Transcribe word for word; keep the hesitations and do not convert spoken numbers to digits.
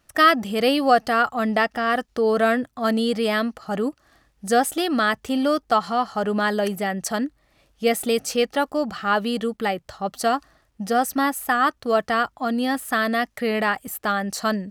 का धेरैवटा अण्डाकार तोरण अनि र्याम्पहरू जसले माथिल्लो तहहरूमा लैजान्छन्, यसले क्षेत्रको भावी रूपलाई थप्छ जसमा सातवटा अन्य साना क्रीडा स्थान छन्।